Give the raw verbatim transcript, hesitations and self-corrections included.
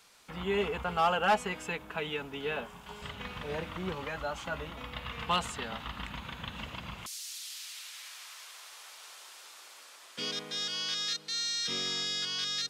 जी ये तो नाल रह सेक सेक खाई जाती है यार की हो गया दस साल बस यार